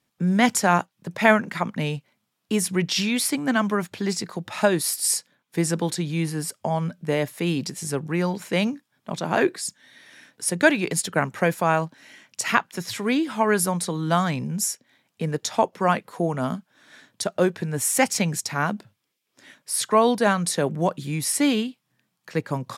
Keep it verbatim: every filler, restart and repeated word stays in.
Meta, the parent company, is reducing the number of political posts visible to users on their feed. This is a real thing, not a hoax. So go to your Instagram profile, tap the three horizontal lines in the top right corner to open the Settings tab, scroll down to What You See, click on